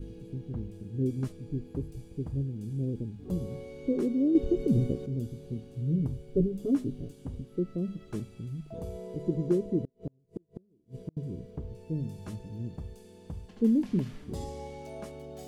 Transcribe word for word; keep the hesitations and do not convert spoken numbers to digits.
thinking that maybe if you do fifty to memory more than ten, so it would really possible that you might have changed your name. But in spite of that, you can still find it changed your name. It could be go through the time so very intelligent to perform something else. So this must be